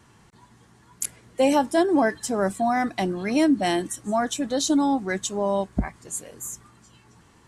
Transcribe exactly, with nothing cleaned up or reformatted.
They have done work to reform and reinvent more traditional ritual practices.